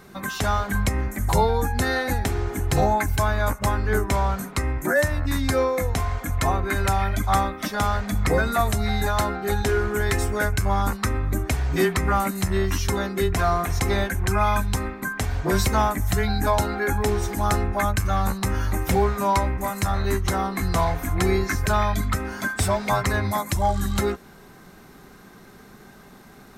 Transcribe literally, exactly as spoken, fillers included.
Coldness, more fire upon the run. Radio, Babylon action. Well, we have the lyrics weapon. It brandish when the dance get rammed. We start fling down the rules man pattern. Full of knowledge and enough wisdom. Some of them are come with